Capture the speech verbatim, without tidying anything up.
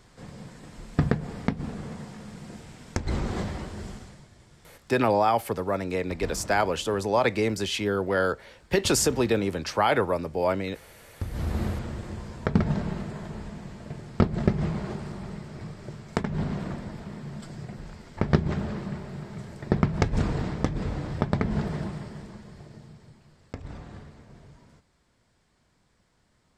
Didn't allow for the running game to get established. There was a lot of games this year where Pitt just simply didn't even try to run the ball. I mean,